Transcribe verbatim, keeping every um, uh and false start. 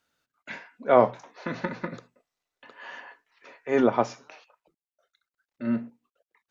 اه. ايه اللي حصل؟ مم.